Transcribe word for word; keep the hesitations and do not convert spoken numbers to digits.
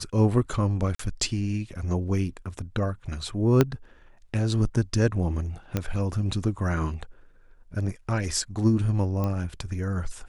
overcome by fatigue and the weight of the darkness, would, as with the dead woman, have held him to the ground, and the ice glued him alive to the earth.